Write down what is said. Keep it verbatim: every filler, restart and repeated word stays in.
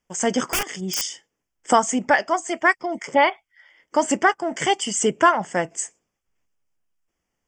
Ça veut dire quoi, riche? Enfin, c'est pas, quand c'est pas concret, quand c'est pas concret, tu sais pas, en fait.